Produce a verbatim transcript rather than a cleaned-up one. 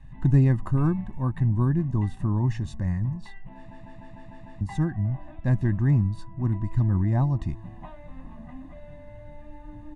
Could they have curbed or converted those ferocious bands? And certain that their dreams would have become a reality.